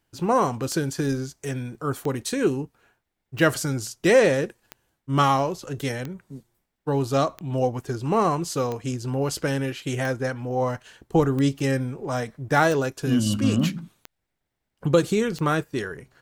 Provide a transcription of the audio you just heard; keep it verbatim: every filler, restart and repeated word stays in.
his mom. But since his in Earth forty-two, Jefferson's dead, Miles again grows up more with his mom, so he's more Spanish. He has that more Puerto Rican like dialect to his mm-hmm. speech. But here's my theory.